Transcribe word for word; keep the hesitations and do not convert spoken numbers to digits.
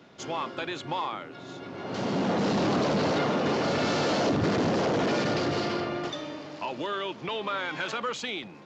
Swamp that is Mars. A world no man has ever seen.